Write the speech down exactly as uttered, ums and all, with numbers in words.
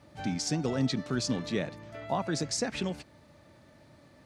The single-engine personal jet offers exceptional